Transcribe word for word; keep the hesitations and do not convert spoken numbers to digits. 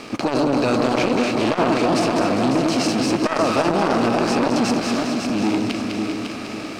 poison d'un danger, et là, en l'occurrence, c'est un mimétisme, c'est pas vraiment un approximatisme.